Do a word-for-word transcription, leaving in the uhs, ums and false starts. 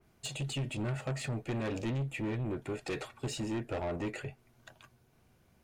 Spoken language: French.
Les constitutifs d'une infraction pénale délictuelle ne peuvent être précisés par un décret.